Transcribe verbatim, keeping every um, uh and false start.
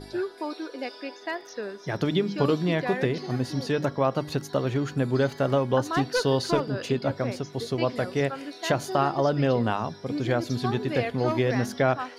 Já to vidím podobně jako ty a myslím si, že taková ta představa, že už nebude v této oblasti co se učit a kam se posouvat, tak je častá, ale mylná, protože já si myslím, že ty technologie dneska